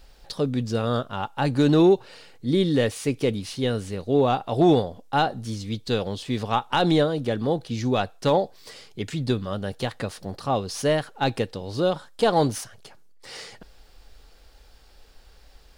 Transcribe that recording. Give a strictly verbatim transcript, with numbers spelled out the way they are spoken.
quatre buts à un à Haguenau. Lille s'est qualifié un zéro à Rouen. À dix-huit heures, on suivra Amiens également qui joue à Caen. Et puis demain, Dunkerque affrontera Auxerre à quatorze heures quarante-cinq.